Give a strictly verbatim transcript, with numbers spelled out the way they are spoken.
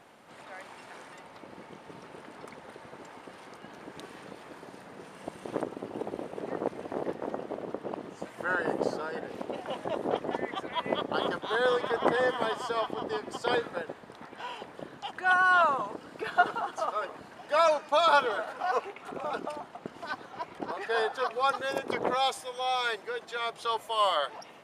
Very exciting. I can barely contain myself with the excitement. Go! Go! Go, Potter! Okay, it took one minute to cross the line. Good job so far.